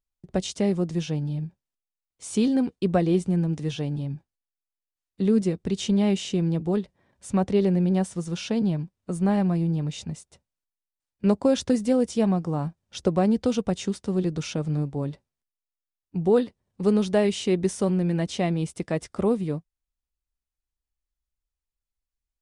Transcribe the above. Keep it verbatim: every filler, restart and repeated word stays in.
предпочтя его движением. Сильным и болезненным движением. Люди, причиняющие мне боль, смотрели на меня с возвышением, зная мою немощность. Но кое-что сделать я могла, чтобы они тоже почувствовали душевную боль. Боль, вынуждающая бессонными ночами истекать кровью,